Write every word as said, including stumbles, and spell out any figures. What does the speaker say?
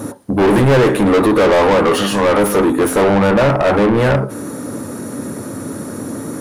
Burdinarekin lotuta dagoen osasun arazorik ezagunena anemia